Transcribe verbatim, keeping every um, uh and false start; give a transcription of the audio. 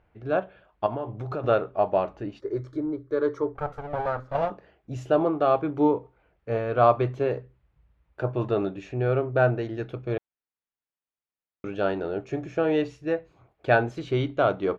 dediler. Ama bu kadar abartı işte etkinliklere çok katılmalar falan İslam'ın da abi bu e, rağbete kapıldığını düşünüyorum. Ben de İlle Top öyle duracağına inanıyorum. Çünkü şu an U F C'de kendisi şey iddia ediyor.